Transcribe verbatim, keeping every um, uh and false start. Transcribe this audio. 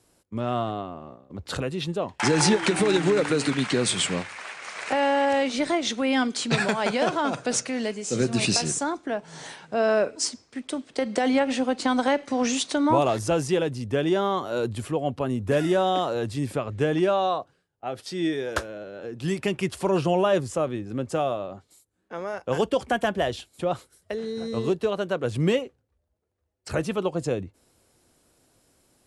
ما ما تخلعتيش انت. Zazir, quelle feriez-vous à la place de Mika ce soir? Euh, J'irai jouer un petit moment ailleurs, hein, parce que la décision n'est pas simple. Euh, c'est plutôt peut-être Dalia que je retiendrai pour justement... Voilà, Zazie, elle a dit Dalia, euh, du Florent Pagny Dalia, euh, Jennifer Dalia, عرفتي اللي كان كيتفرج اون لايف صافي زعما انت غوتور تاع تاع بلاج tu vois غوتور تاع تاع بلاج مي تخلعتي في هاد الوقيته هادي.